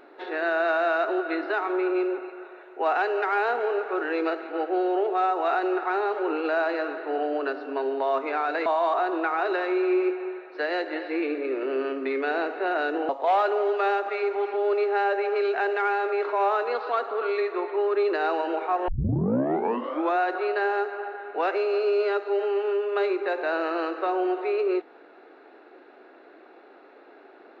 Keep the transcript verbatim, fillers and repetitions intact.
شاءوا بزعمهم وأنعام حرمت ظهورها وأنعام لا يذكرون اسم الله عليه سيجزيهم بما كانوا وقالوا ما في بطون هذه الأنعام خالصة لذكورنا ومحرم أزواجنا وإن يكن ميتة فهم فيه